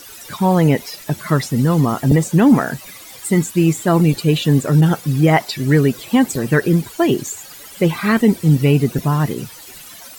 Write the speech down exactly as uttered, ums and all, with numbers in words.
calling it a carcinoma a misnomer, since these cell mutations are not yet really cancer. They're in place. They haven't invaded the body.